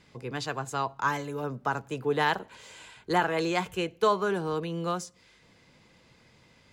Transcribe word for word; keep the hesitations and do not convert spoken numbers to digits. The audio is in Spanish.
o que me haya pasado algo en particular. La realidad es que todos los domingos